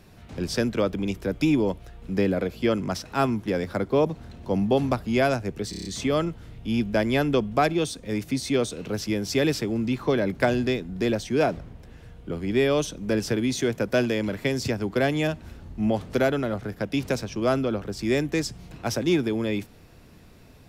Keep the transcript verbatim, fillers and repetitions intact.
el centro administrativo de la región más amplia de Kharkov, con bombas guiadas de precisión y dañando varios edificios residenciales, según dijo el alcalde de la ciudad. Los videos del Servicio Estatal de Emergencias de Ucrania mostraron a los rescatistas ayudando a los residentes a salir de un edificio